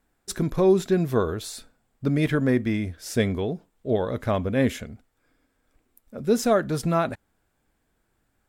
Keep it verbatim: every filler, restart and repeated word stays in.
It's composed in verse. The meter may be single or a combination. This art does not